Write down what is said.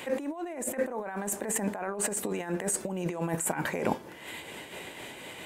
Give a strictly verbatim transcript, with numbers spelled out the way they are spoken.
El objetivo de este programa es presentar a los estudiantes un idioma extranjero.